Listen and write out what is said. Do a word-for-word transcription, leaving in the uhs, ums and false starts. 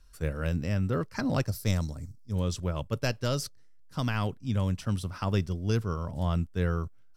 there, and and they're kind of like a family, you know, as well. But that does come out, you know, in terms of how they deliver on their